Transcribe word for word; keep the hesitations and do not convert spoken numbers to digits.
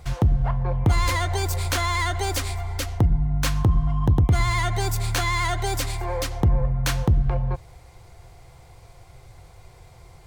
Bad bitch, bad bitch. Bad bitch, bad bitch.